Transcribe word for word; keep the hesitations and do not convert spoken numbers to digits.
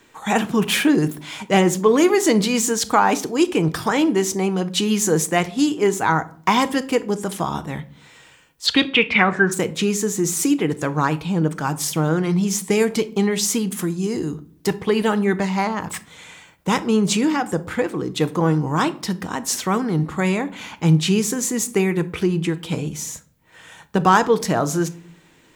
incredible truth that as believers in Jesus Christ, we can claim this name of Jesus, that he is our advocate with the Father. Scripture tells us that Jesus is seated at the right hand of God's throne, and he's there to intercede for you, to plead on your behalf. That means you have the privilege of going right to God's throne in prayer, and Jesus is there to plead your case. The Bible tells us